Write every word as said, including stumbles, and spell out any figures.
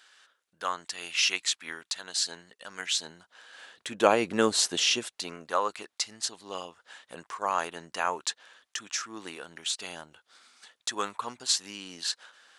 Dante, Shakespeare, Tennyson, Emerson, to diagnose the shifting, delicate tints of love and pride and doubt, to truly understand. To encompass these,